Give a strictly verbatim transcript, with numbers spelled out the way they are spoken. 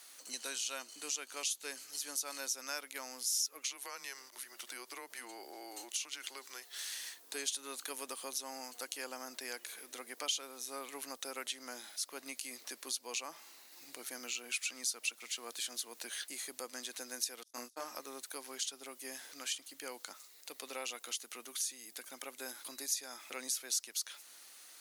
Nie dość, że duże koszty związane z energią, z ogrzewaniem, mówimy tutaj o drobiu, o trzodzie chlebnej, to jeszcze dodatkowo dochodzą takie elementy jak drogie pasze, zarówno te rodzime składniki typu zboża, bo wiemy, że już pszenica przekroczyła tysiąc złotych i chyba będzie tendencja rosnąca, a dodatkowo jeszcze drogie nośniki białka. To podraża koszty produkcji i tak naprawdę kondycja rolnictwa jest kiepska.